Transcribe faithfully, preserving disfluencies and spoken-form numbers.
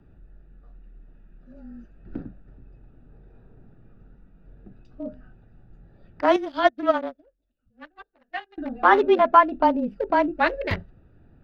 Guys हाथ धुला रहा था। पानी पीना, पानी पानी इसको पानी पानी पीना।